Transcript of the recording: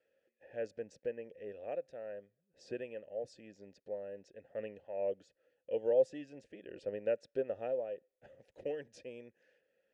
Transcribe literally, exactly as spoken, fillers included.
has been spending a lot of time sitting in all seasons blinds and hunting hogs over all seasons feeders. I mean, that's been the highlight of quarantine